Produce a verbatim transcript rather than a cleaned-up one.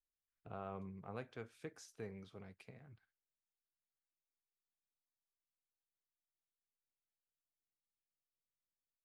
Um, I like to fix things when I can.